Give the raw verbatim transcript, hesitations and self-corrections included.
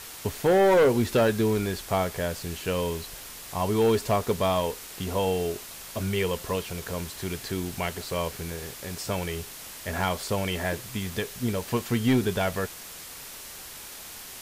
Before we started doing this podcast and shows, uh, we always talk about the whole Emile approach when it comes to the two, Microsoft and, and Sony, and how Sony has these, you know, for, for you, the diverse